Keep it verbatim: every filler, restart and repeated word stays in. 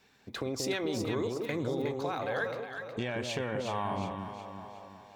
Between C M E Group and Google Cloud, Eric? Yeah, sure. Um,